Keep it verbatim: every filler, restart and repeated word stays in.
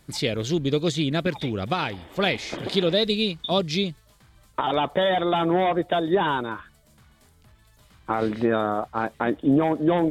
Pensiero, subito così, in apertura, vai, flash, a chi lo dedichi oggi? Alla Perla Nuova Italiana, al, uh, a, a, non, non,